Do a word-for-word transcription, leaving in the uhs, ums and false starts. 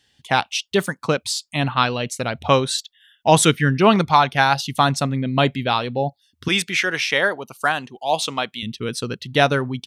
catch different clips and highlights that I post. Also, if you're enjoying the podcast, you find something that might be valuable, please be sure to share it with a friend who also might be into it so that together we